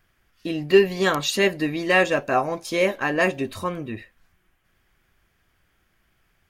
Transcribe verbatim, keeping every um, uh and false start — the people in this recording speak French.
Il devient chef de village à part entière à l'âge de trente-deux.